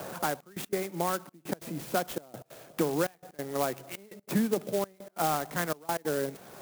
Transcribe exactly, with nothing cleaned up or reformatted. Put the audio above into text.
I appreciate Mark because he's such a direct and like to the point uh, kind of writer. And